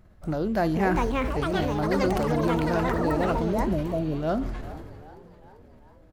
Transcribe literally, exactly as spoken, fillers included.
Nữ ta gì ha? Thì mà cứ tưởng tượng hình dung thôi, mọi người đó là con mút một con người lớn.